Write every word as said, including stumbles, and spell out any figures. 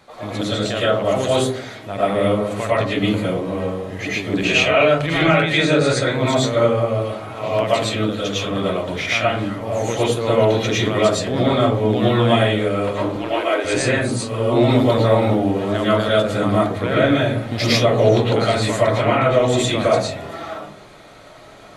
Am înțeles chiar cum a fost, dar foarte bine că câștigă de șeală. Prima repriză, să recunosc că a aparținut celor de la Bășișani. Au fost o circulație bună, mult mai prezenți. Unul contra unul ne-au creat mari probleme. Nu știu dacă au avut ocazii foarte mari, dar au avut situații.